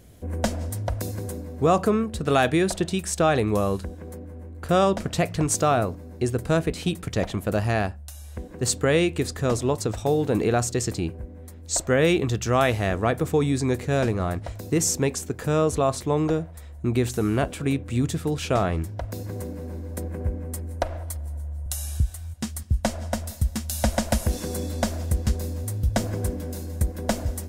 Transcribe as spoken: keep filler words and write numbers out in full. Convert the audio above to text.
Welcome to the Libiostatique styling world. Curl Protect and Style is the perfect heat protection for the hair. The spray gives curls lots of hold and elasticity. Spray into dry hair right before using a curling iron. This makes the curls last longer and gives them naturally beautiful shine.